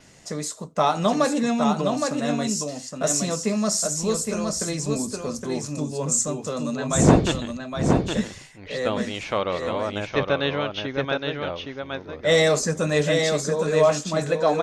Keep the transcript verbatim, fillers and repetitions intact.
Se eu escutar, não Marília Mendonça, não Marília né, mas, Mendonça, né, assim, mas, eu tenho umas, assim, duas, eu tenho umas três duas, músicas três do, do Luan Santana, né, mais antigo, né, mais antigo. Estãozinho é, chororó, é, né, sertanejo antigo é mais legal. É, o sertanejo antigo eu acho mais legal.